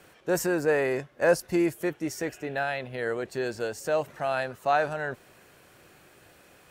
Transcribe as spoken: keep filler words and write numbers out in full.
This is a S P fifty sixty-nine here, which is a self-prime five hundred